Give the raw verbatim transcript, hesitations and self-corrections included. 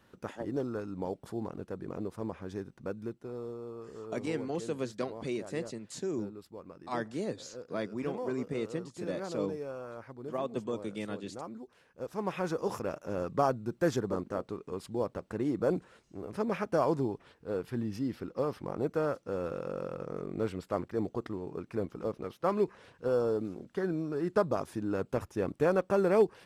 تحوين الموقف معناتها بما انه فما حاجات تبدلت. Again, most of us don't pay attention to our gifts. Like we don't really pay attention to that. So throughout the book again I just فما حاجة أخرى بعد التجربة متاع أسبوع تقريبا، فما حتى عضو في الليزي في الأوف معناتها نجم نستعمل كلام وقلت له الكلام في الأوف نجم نستعمله، كان يتبع في التغطية متاعنا، قال راهو